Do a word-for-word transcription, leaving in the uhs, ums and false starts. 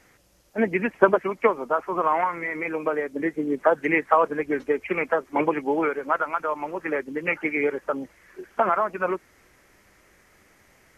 아니 지금 서버 죽죠. 다 소소 나와 메롱발에 들리지 다 들리 사와 들리게 대충은 다 망고지 보고 요래. 맞아 맞아 망고지래 들리네 끼게 요래 쌈. 상 알아 진짜로